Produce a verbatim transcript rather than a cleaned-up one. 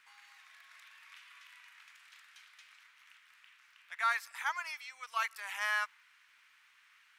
Now guys, how many of you would like to have